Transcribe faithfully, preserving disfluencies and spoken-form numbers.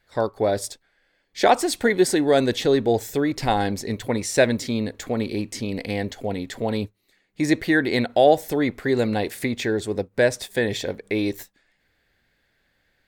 CarQuest. Schatz has previously run the Chili Bowl three times in twenty seventeen, twenty eighteen, and twenty twenty. He's appeared in all three prelim night features with a best finish of eighth.